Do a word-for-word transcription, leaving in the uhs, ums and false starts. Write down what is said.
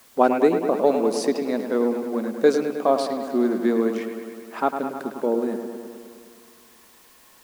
One day Pahom was sitting at home when a peasant passing through the village happened to fall in.